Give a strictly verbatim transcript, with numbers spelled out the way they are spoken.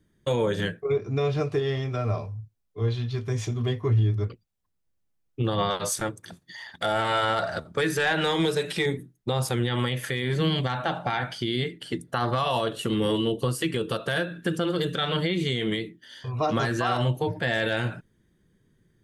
Hoje. Eu não jantei ainda, não. Hoje o dia tem sido bem corrido. Nossa. Ah, pois é, não, mas é que, nossa, minha mãe fez um vatapá aqui que tava ótimo. Eu não consegui. Eu tô até tentando entrar no regime, mas ela Vatapá? não coopera.